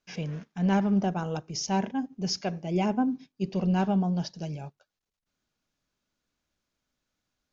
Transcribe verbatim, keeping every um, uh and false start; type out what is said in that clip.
fent: anàvem davant la pissarra, descabdellàvem i tornàvem al nostre lloc.